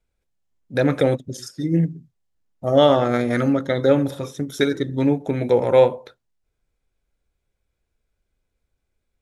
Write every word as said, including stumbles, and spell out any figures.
دايما كانوا متخصصين. اه يعني هم كانوا دايما متخصصين في سرقة البنوك والمجوهرات.